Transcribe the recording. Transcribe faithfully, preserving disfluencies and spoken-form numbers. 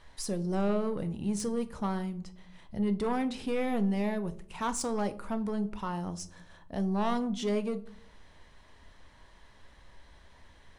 are low and easily climbed, and adorned here and there with castle-like crumbling piles and long, jagged